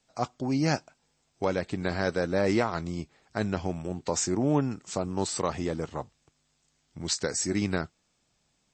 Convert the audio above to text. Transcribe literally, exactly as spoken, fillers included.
أقوياء، ولكن هذا لا يعني أنهم منتصرون، فالنصرة هي للرب. مستأسرين